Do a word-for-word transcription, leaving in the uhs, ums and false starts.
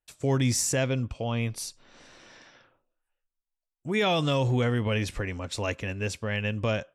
forty-seven points. We all know who everybody's pretty much liking in this, Brandon, but